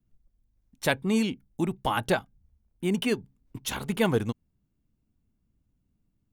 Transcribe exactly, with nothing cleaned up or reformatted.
ചട്ണിയിൽ ഒരു പാറ്റ. എനിക്ക് ഛർദ്ദിക്കാൻ വരുന്നു.